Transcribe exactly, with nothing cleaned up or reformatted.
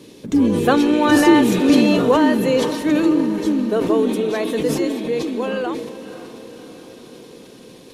Someone asked me, was it true? The voting rights of the district were long.